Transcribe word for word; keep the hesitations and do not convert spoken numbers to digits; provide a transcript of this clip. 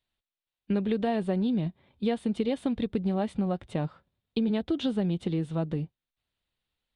Наблюдая за ними, я с интересом приподнялась на локтях, и меня тут же заметили из воды.